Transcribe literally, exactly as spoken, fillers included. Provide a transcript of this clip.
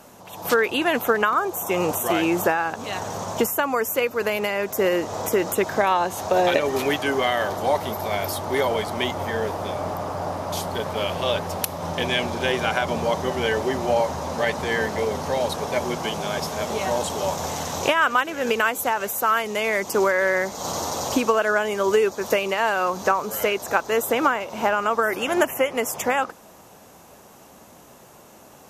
for even for non-students right. to use that. Yeah. Just somewhere safe where they know to, to, to cross. But I know when we do our walking class, we always meet here at the, at the hut. And then the days I have them walk over there, we walk right there and go across. But that would be nice to have a yeah. crosswalk. Yeah, it might even be nice to have a sign there to where people that are running the loop, if they know Dalton right. State's got this, they might head on over. Even the fitness trail.